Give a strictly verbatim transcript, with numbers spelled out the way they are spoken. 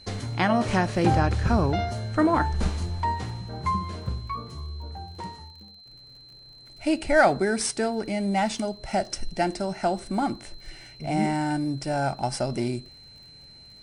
animal cafe dot co for more. Hey, Carol, we're still in National Pet Dental Health Month, mm-hmm. and uh, also the